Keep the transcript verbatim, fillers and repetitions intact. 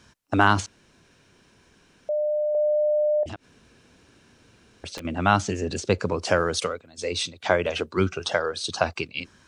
Hamas. I mean, Hamas is a despicable terrorist organisation. It carried out a brutal terrorist attack in, in